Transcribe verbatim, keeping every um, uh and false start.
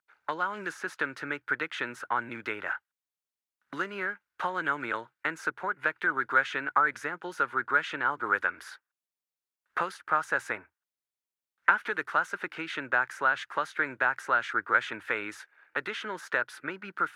allowing the system to make predictions on new data. Linear, polynomial, and support vector regression are examples of regression algorithms. Post-processing. After the classification backslash clustering backslash regression phase, additional steps may be performed